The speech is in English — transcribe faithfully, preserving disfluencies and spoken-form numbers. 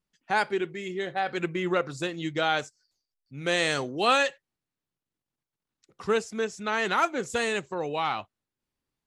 Happy to be here. Happy to be representing you guys. Man, what Christmas night? And I've been saying it for a while.